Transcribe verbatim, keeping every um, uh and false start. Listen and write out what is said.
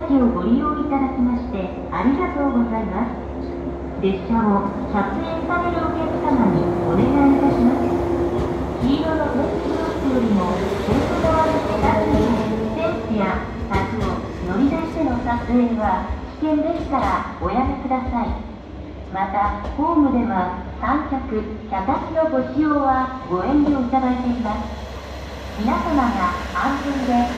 ご利用いただきましてありがとうございます。列車を撮影されるお客様にお願いいたします。黄色の電気ブロックよりも線路側に近づいてフェンスや柵を乗り出しての撮影は危険ですからおやめください。またホームでは三脚、脚立のご使用はご遠慮いただいています。皆様が安全で